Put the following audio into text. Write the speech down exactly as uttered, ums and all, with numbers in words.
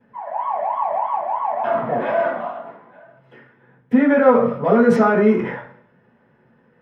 தீவிர வலதுசாரி